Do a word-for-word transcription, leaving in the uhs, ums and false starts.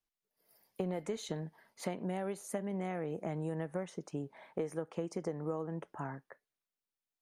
In addition, Saint Mary's Seminary and University is located in Roland Park.